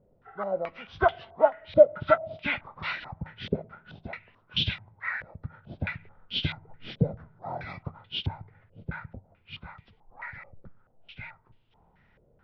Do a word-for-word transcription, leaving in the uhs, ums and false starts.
Step, step, step, step, step right up, step, step, step right up, step, step, step right up, step, step, step right up, step.